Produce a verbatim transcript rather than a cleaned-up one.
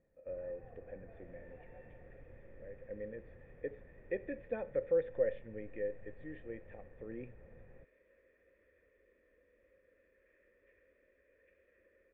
of dependency management, right? I mean, it's it's if it's not the first question we get, it's usually top three.